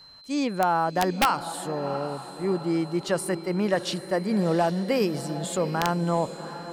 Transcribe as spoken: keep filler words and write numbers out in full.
Dal basso, più di diciassettemila cittadini olandesi insomma hanno